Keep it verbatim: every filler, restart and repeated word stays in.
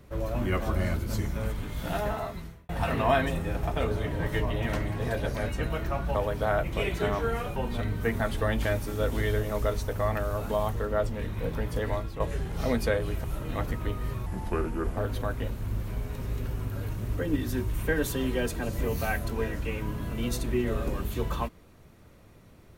the upper hand, it seemed. Um, I don't know. I mean, I thought it was a, a good game. I mean, they had definitely felt like that, but um, some big time scoring chances that we either you know got to stick on or, or block or guys made a great save on. So I wouldn't say we. You know, I think we, we played a good, hard, smart game. Brandon, is it fair to say you guys kind of feel back to where your game needs to be, or, or feel comfortable?